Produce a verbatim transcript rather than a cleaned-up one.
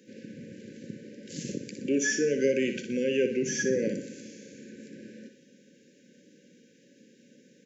Душа горит, моя душа.